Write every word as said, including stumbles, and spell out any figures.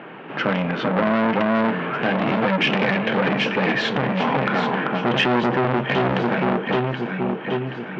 Train has arrived, and eventually enter a space station, which is the